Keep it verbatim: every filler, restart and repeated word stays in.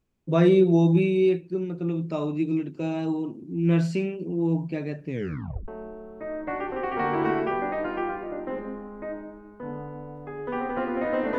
भाई वो भी एक मतलब ताऊ जी का लड़का है, वो नर्सिंग, वो क्या कहते हैं।